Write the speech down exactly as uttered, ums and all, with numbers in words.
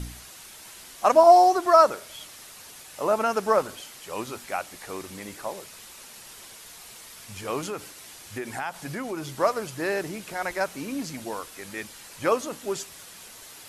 Out of all the brothers, eleven other brothers, Joseph got the coat of many colors. Joseph didn't have to do what his brothers did. He kind of got the easy work. And did. Joseph was